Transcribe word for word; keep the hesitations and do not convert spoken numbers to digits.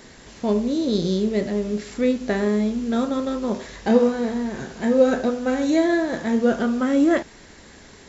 for me when I'm free time no no no no I will I will admire I will admire